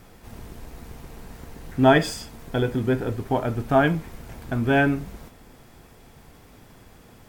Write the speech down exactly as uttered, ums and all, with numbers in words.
nice a little bit at the point at the time, and then